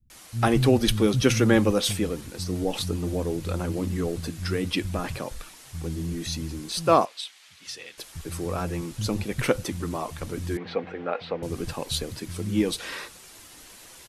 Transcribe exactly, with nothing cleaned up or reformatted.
And he told his players, just remember this feeling, it's the worst in the world and I want you all to dredge it back up when the new season starts, he said, before adding some kind of cryptic remark about doing something that summer that would hurt Celtic for years.